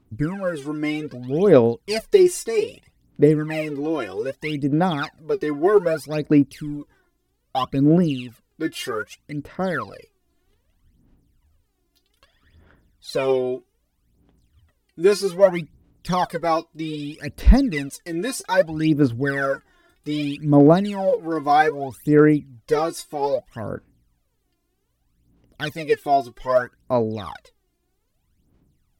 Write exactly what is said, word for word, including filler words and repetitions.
boomers remained loyal if they stayed. They remained loyal if they did not, but they were most likely to up and leave the church entirely. So, this is where we talk about the attendance, and this, I believe, is where the millennial revival theory does fall apart. I think it falls apart a lot.